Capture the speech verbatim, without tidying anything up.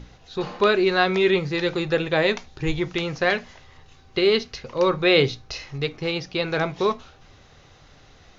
Super इनामी rings, ये देखो इधर लिखा है फ्री गिफ्ट इनसाइड टेस्ट और बेस्ट। देखते हैं इसके अंदर हमको